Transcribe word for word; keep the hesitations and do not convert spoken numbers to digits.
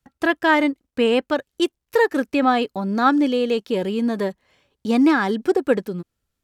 പത്രക്കാരൻ paper ഇത്ര കൃത്യമായി ഒന്നാം നിലയിലേക്ക് എറിയുന്നത് എന്നെ അത്ഭുതപ്പെടുത്തുന്നു.